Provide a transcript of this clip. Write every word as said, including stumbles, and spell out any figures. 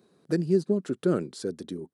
"Then he has not returned," said the Duke.